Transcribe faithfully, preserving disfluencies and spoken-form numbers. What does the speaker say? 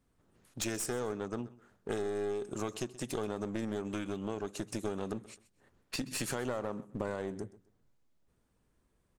C S oynadım. Ee, Rocket League oynadım. Bilmiyorum duydun mu? Rocket League oynadım. Fi- FIFA ile aram bayağı iyiydi.